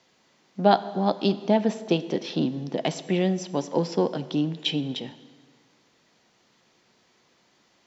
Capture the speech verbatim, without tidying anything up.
But while it devastated him, the experience was also a game changer.